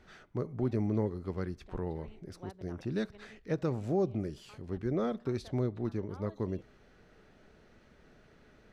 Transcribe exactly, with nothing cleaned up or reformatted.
Мы будем много говорить про искусственный интеллект. Это вводный вебинар, то есть мы будем знакомить